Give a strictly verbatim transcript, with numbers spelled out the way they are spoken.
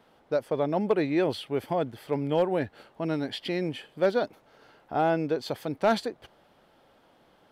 that for a number of years we've had from Norway on an exchange visit, and it's a fantastic